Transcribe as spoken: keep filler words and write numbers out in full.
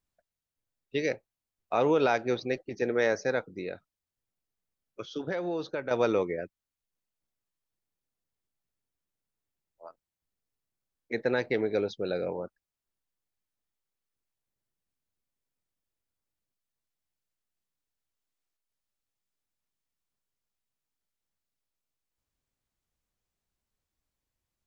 ठीक है। और वो लाके उसने किचन में ऐसे रख दिया, तो सुबह वो उसका डबल हो गया। हाँ, इतना केमिकल उसमें लगा हुआ था।